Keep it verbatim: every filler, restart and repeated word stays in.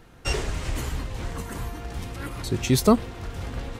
Все чисто.